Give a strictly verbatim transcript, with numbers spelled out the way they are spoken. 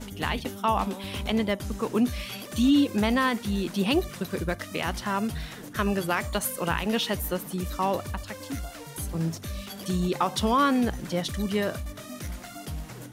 die gleiche Frau am Ende der Brücke. Und die Männer, die die Hengstbrücke überquert haben, haben gesagt, dass oder eingeschätzt, dass die Frau attraktiver ist. Und die Autoren der Studie